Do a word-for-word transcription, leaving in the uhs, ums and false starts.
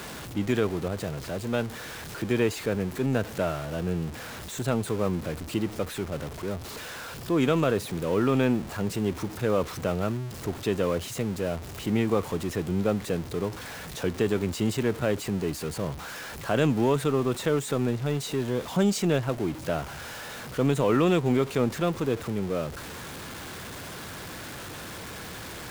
믿으려고도 하지 않았다. 하지만 그들의 시간은 끝났다라는 수상소감 발표 기립박수를 받았고요. 또 이런 말을 했습니다. 언론은 당신이 부패와 부당함, 독재자와 희생자, 비밀과 거짓에 눈 감지 않도록 절대적인 진실을 파헤치는 데 있어서 다른 무엇으로도 채울 수 없는 현실을, 헌신을 하고 있다. 그러면서 언론을 공격해온 트럼프 대통령과